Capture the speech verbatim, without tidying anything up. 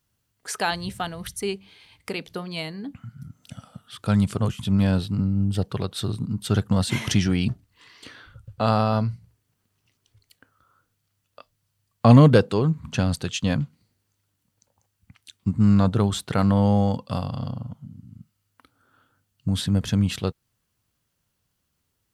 skalní fanoušci kryptoměn? Skalní fanoušci mě za tohle, co, co řeknu, asi ukřižují. A ano, jde to částečně. Na druhou stranu a musíme přemýšlet